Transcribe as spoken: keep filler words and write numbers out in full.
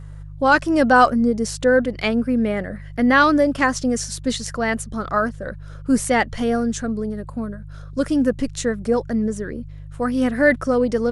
walking about in a disturbed and angry manner, and now and then casting a suspicious glance upon Arthur, who sat pale and trembling in a corner, looking the picture of guilt and misery, for he had heard Chloe deliver